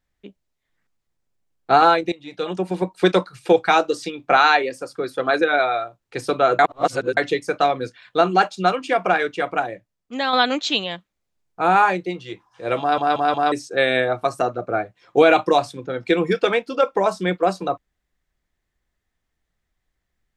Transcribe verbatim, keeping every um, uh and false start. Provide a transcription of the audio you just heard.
Ah, entendi. Então não tô, foi focado assim em praia, essas coisas. Foi mais a questão da, nossa, da arte aí que você tava mesmo. Lá, lá, lá não tinha praia, eu tinha praia. Não, lá não tinha. Ah, entendi. Era mais, mais, mais é, afastado da praia. Ou era próximo também? Porque no Rio também tudo é próximo, meio próximo da